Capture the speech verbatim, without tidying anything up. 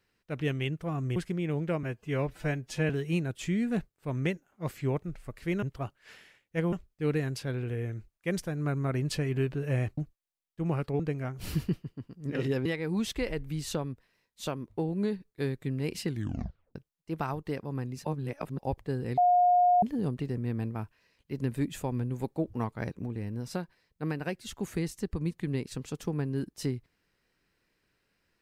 der bliver mindre og mindre. Jeg husker i min ungdom, at de opfandt tallet enogtyve for mænd og fjorten for kvinder. Jeg kan det var det antal øh, genstande, man måtte indtage i løbet af ugen. Du må have drukket dengang. Jeg kan huske, at vi som, som unge øh, gymnasieelever, det var jo der, hvor man ligesom opdagede alt. Det handlede om det der med, at man var lidt nervøs for, at man nu var god nok og alt muligt andet. Og så, når man rigtig skulle feste på mit gymnasium, så tog man ned til